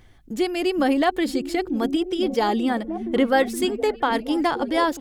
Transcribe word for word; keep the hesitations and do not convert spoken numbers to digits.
जे मेरी महिला प्रशिक्षक मती धीरजै आह्लियां न, रिवर्सिंग ते पार्किंग दा अभ्यास